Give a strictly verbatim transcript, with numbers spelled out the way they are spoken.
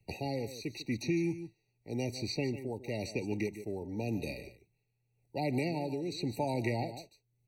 a high of sixty-two, and that's the same forecast that we'll get for Monday. Right now, there is some fog out.